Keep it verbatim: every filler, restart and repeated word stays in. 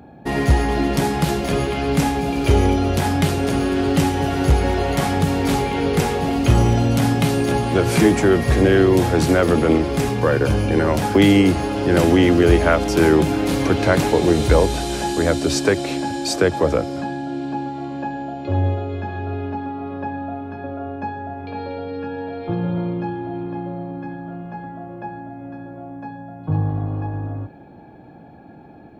The future of canoe has never been brighter, you know. We, you know, we really have to protect what we've built. We have to stick, stick with it.